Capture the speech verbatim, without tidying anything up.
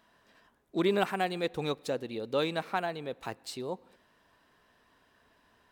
우리는 하나님의 동역자들이요 너희는 하나님의 밭이요